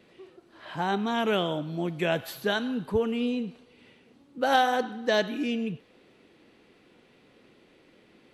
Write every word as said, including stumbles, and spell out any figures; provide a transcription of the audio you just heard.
همه را مجسم کنید. بعد در این